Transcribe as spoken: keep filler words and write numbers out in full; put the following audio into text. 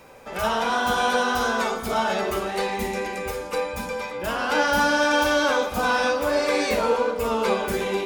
Now fly away, now fly away, oh glory.